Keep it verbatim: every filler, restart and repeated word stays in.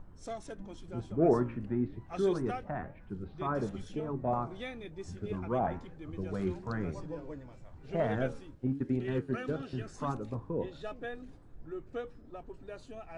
This board should be securely attached to the side of the scale box to the right of the weigh frame. Calves need to be measured just in front of the hook.